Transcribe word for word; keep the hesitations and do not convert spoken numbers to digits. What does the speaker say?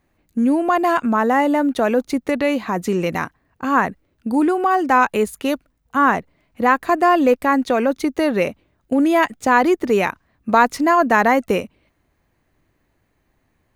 ᱧᱩᱢᱟᱱᱟᱜ ᱢᱟᱞᱟᱭᱟᱞᱟᱢ ᱪᱚᱞᱚᱛᱪᱤᱛᱟᱹᱨ ᱨᱮᱭ ᱦᱟᱹᱡᱤᱨ ᱞᱮᱱᱟ ᱟᱨ ᱜᱩᱞᱩᱢᱟᱞ ᱫᱟ ᱮᱥᱠᱮᱯ ᱟᱨ ᱨᱟᱠᱷᱟᱫᱟᱨ ᱞᱮᱠᱟᱱ ᱪᱚᱞᱚᱛᱪᱤᱛᱟᱹᱨ ᱨᱮ ᱩᱱᱤᱭᱟᱜ ᱪᱟᱹᱨᱤᱛ ᱨᱮᱭᱟᱜ ᱵᱟᱪᱷᱱᱟᱣ ᱫᱟᱨᱟᱭ ᱛᱮ